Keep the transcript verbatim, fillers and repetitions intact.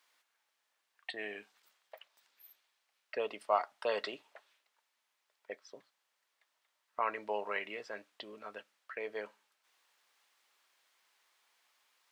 to thirty-five, thirty pixels, rounding ball radius, and do another preview.